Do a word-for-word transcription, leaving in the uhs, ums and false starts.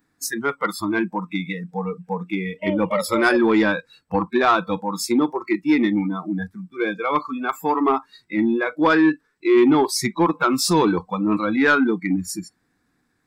no es personal porque, por, porque en lo personal voy a, por plato, por, sino porque tienen una, una estructura de trabajo y una forma en la cual eh, no, se cortan solos, cuando en realidad lo que necesitan